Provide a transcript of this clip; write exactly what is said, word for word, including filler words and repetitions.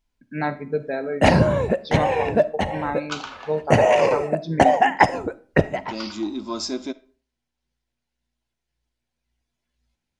na vida delas de uma forma um pouco mais voltada para a saúde mesmo. Entendi. E você fez